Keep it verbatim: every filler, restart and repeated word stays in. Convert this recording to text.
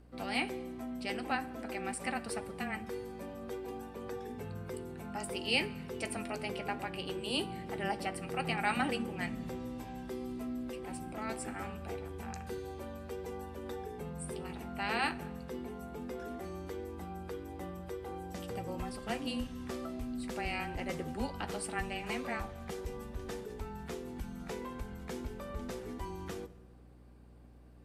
Pokoknya jangan lupa pakai masker atau sapu tangan. Pastiin cat semprot yang kita pakai ini adalah cat semprot yang ramah lingkungan. Kita semprot sampai rata. Setelah rata, kita bawa masuk lagi supaya nggak ada debu atau serangga yang nempel.